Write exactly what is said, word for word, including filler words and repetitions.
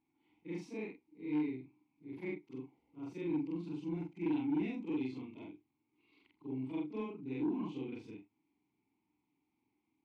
Ese eh, efecto va a ser entonces un estiramiento horizontal con un factor de uno sobre C.